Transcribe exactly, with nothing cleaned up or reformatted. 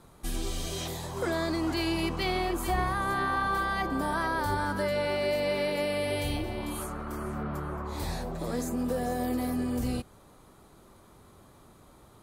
Running deep inside my veins, poison burning deep.